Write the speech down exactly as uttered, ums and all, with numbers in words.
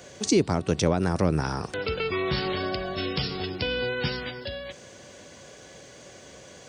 जी भारतो जवाना रोना